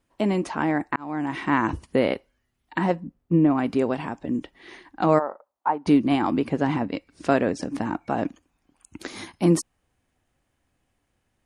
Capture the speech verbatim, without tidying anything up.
an entire hour and a half that I have no idea what happened, or I do now because I have photos of that. But and